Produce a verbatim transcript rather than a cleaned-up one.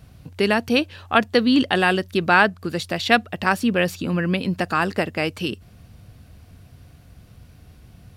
मुब्तला थे और तवील अलालत के बाद गुज़श्ता शब अठासी बरस की उम्र में इंतकाल कर गए थे।